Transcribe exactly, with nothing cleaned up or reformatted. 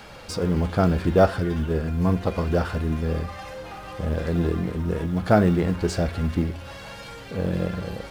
أي مكان في داخل المنطقة وداخل المكان اللي أنت ساكن فيه.